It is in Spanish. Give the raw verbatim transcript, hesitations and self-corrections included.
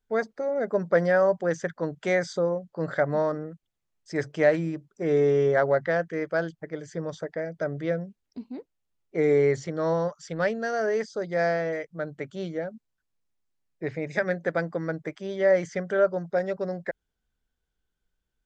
Puesto acompañado puede ser con queso, con jamón, si es que hay eh, aguacate, palta que le decimos acá también. Ujú. Eh, si no, si no hay nada de eso, ya eh, mantequilla, definitivamente pan con mantequilla y siempre lo acompaño con un